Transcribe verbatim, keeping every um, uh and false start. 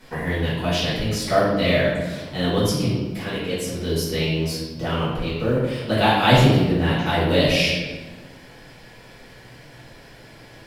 hearing that question. I think start there, and then once you can kind of get some of those things down on paper, like I, I think even that I wish